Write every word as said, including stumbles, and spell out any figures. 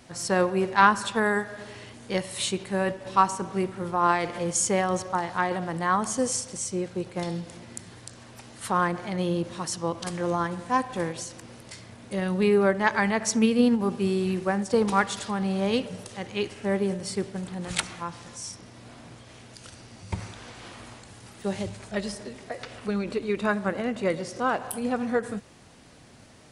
So we've asked her if she could possibly provide a sales by item analysis to see if we can find any possible underlying factors. And we were ne our next meeting will be Wednesday, March twenty-eighth at eight thirty in the superintendent's office. Go ahead. I just, I, when we, you were talking about energy, I just thought, we haven't heard from